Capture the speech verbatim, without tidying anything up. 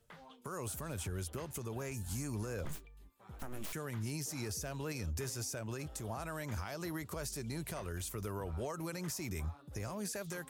Burroughs Furniture is built for the way you live. From ensuring easy assembly and disassembly to honoring highly requested new colors for their award-winning seating, they always have their